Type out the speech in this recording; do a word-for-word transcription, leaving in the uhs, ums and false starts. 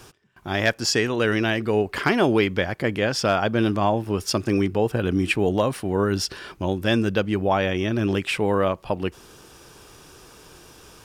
I have to say that Larry and I go kind of way back, I guess. Uh, I've been involved with something we both had a mutual love for is, well, then the W Y I N and Lakeshore uh, Public